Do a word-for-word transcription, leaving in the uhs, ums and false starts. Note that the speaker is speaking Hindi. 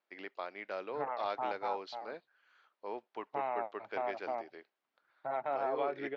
लिए पानी डालो और हाँ, आग हाँ, लगाओ हाँ, उसमें, और वो पुट पुट पुट पुट करके चलती थी। हाँ, हाँ, भाई वो